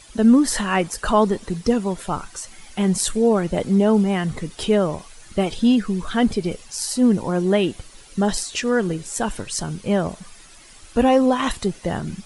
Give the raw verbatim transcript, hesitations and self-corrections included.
The Moosehides called it the devil fox, and swore that no man could kill, that he who hunted it soon or late must surely suffer some ill. But I laughed at them,